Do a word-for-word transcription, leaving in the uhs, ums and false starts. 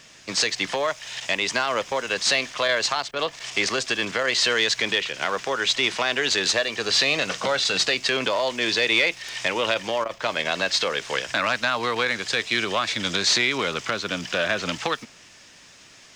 sixty-four, and he's now reported at Saint Clair's Hospital. He's listed in very serious condition. Our reporter Steve Flanders is heading to the scene, and of course, uh, stay tuned to All News eighty-eight, and we'll have more upcoming on that story for you. And right now, we're waiting to take you to Washington, D C, where the president uh, has an important